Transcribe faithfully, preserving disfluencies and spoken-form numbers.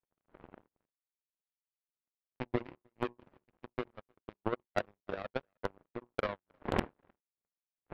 Олимпиада получил травму.